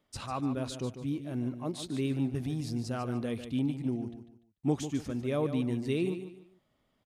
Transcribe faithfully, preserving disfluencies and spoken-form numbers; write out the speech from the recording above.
haben wir's dort wie in ons Leben bewiesen, sagen durch deine Gnut. Muckst du von der dienen sehen?